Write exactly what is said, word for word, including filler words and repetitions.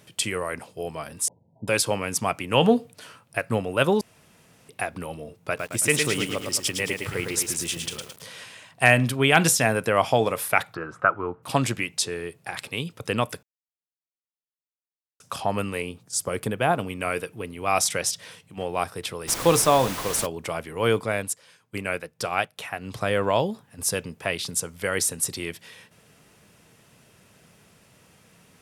to your own hormones. Those hormones might be normal, at normal levels, abnormal, but, but essentially, essentially you've got this genetic predisposition to it. And we understand that there are a whole lot of factors that will contribute to acne, but they're not the commonly spoken about. And we know that when you are stressed, you're more likely to release cortisol, and cortisol will drive your oil glands. We know that diet can play a role, and certain patients are very sensitive